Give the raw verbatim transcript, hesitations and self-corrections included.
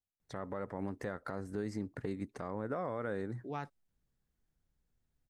Trabalha pra manter a casa, dois empregos e tal. É da hora ele. O